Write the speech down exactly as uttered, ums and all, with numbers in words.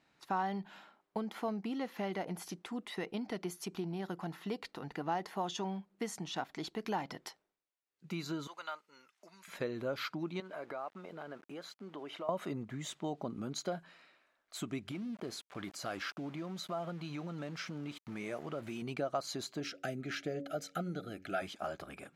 Westfalen und vom Bielefelder Institut für interdisziplinäre Konflikt- und Gewaltforschung wissenschaftlich begleitet. Diese sogenannten Umfelder-Studien ergaben in einem ersten Durchlauf in Duisburg und Münster: Zu Beginn des Polizeistudiums waren die jungen Menschen nicht mehr oder weniger rassistisch eingestellt als andere Gleichaltrige.